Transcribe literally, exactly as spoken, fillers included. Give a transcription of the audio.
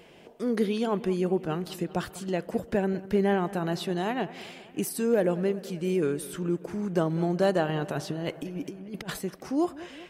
Hongrie, un pays européen qui fait partie de la Cour pénale internationale, et ce, alors même qu'il est euh, sous le coup d'un mandat d'arrêt international émis par cette Cour.